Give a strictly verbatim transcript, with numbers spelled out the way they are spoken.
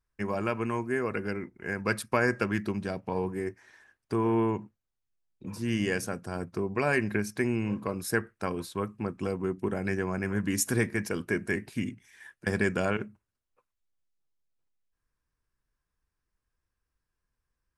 वाला बनोगे, और अगर बच पाए तभी तुम जा पाओगे। तो जी ऐसा था, तो बड़ा इंटरेस्टिंग कॉन्सेप्ट था उस वक्त। मतलब पुराने जमाने में भी इस तरह के चलते थे कि पहरेदार।